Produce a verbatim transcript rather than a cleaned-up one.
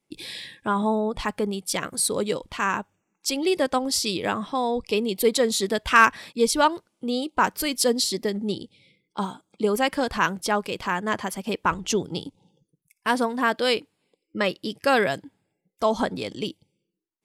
然后他跟你讲所有他经历的东西，然后给你最真实的他，也希望你把最真实的你呃，留在课堂交给他，那他才可以帮助你。阿松他对每一个人都很严厉，